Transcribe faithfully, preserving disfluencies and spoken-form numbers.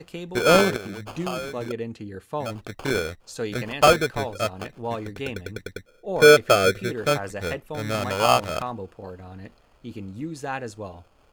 cable, or if you do plug it into your phone so you can answer calls on it while you're gaming, or if your computer has a headphone microphone combo port on it, you can use that as well.